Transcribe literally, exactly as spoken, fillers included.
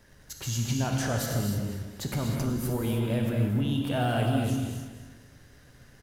because you cannot trust him to come through for you every week. Uh, he's